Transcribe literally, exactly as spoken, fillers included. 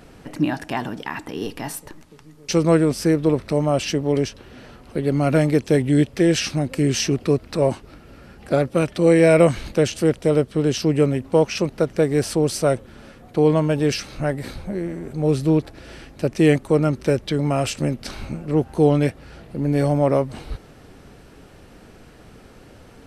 miatt kell, hogy átéljék ezt. És az nagyon szép dolog Tamásiból is, hogy már rengeteg gyűjtés, ki is jutott a Kárpátaljára, testvértelepülés ugyanígy Pakson, tehát egész ország Tolna megyés megmozdult, tehát ilyenkor nem tettünk más, mint rukkolni, minél hamarabb